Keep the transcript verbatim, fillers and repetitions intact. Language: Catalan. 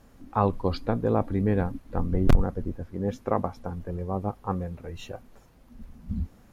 Al costat de la primera també hi ha una petita finestra bastant elevada amb enreixat.